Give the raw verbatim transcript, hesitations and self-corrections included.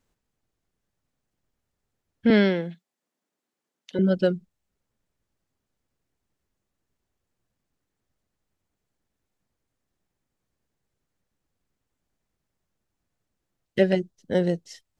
Hımm. Anladım. Evet, evet.